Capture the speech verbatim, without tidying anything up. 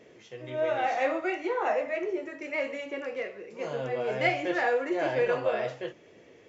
no, I I will vanish ya I vanish into thin air then you cannot get get to find me that is why I always change my number